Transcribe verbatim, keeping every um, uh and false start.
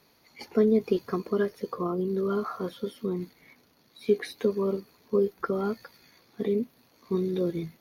Espainiatik kanporatzeko agindua jaso zuen Sixto Borboikoak haren ondoren.